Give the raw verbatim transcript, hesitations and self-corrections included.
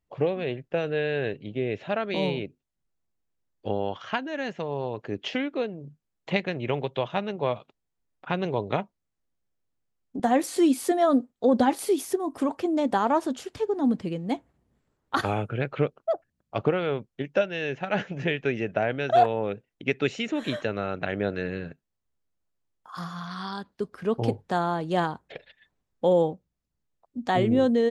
그러면 일단은 이게 어, 사람이 어 하늘에서 그 출근, 퇴근 이런 것도 하는 거 하는 건가? 날 수 있으면, 어, 날 수 있으면 그렇겠네. 날아서 출퇴근하면 되겠네? 아, 그래? 그러, 아, 그러면 일단은 사람들도 이제 날면서 이게 또 시속이 있잖아, 날면은. 아, 또 어, 그렇겠다. 야, 어, 음, 날면은